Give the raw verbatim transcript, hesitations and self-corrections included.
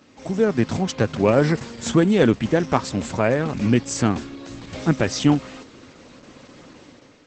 Couvert d'étranges tatouages, soigné à l'hôpital par son frère, médecin. Impatient,